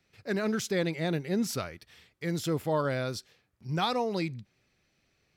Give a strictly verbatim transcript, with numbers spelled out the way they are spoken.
an understanding and an insight insofar as not only